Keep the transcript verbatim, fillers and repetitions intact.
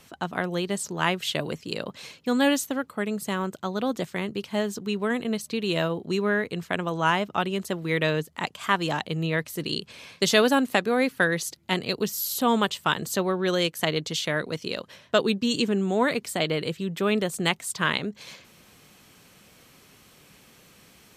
of our latest live show with you. You'll notice the recording sounds a little different because we weren't in a studio. We were in front of a live audience of weirdos at Caveat in New York City. The show was on February first, and it was so much fun, so we're really excited to share it with you. But we'd be even more excited if you joined us next time.